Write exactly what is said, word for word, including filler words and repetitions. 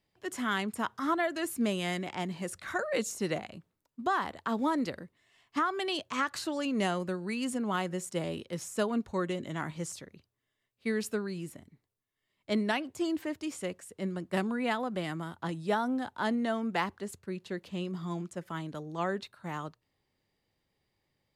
the time to honor this man and his courage today. But I wonder, how many actually know the reason why this day is so important in our history? Here's the reason. In nineteen fifty-six, in Montgomery, Alabama, a young, unknown Baptist preacher came home to find a large crowd